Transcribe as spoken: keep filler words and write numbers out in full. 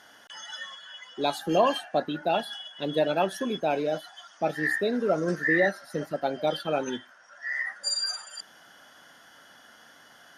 Les flors, petites, en general solitàries, persistent durant uns dies sense tancar-se a la nit.